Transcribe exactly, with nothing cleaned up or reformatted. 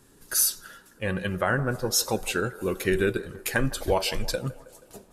an environmental sculpture located in Kent, Washington.